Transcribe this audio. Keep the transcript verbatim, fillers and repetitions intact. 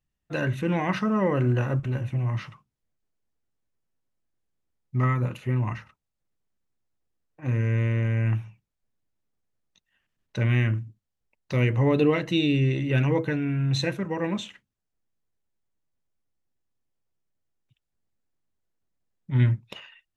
ألفين وعشرة ولا قبل ألفين وعشرة؟ بعد ألفين وعشرة. آه، تمام. طيب هو دلوقتي، يعني هو كان مسافر برا مصر؟ مم.